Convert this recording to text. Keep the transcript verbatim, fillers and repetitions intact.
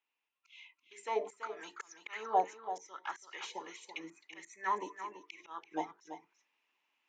Besides comics, Pai was also a specialist in personality development.